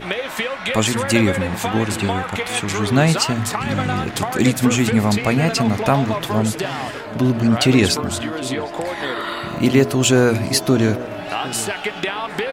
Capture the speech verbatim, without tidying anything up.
пожить в деревне, в городе вы как-то все уже знаете, и этот ритм жизни вам понятен, а там вот вам было бы интересно. Или это уже история